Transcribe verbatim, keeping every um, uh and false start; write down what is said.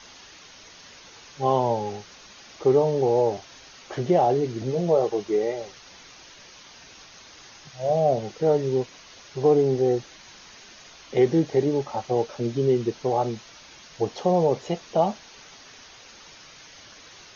어, 그런 거, 그게 아직 있는 거야, 거기에. 어, 그래가지고, 그걸 이제 애들 데리고 가서 간 김에 이제 또 한 오천 원어치 했다?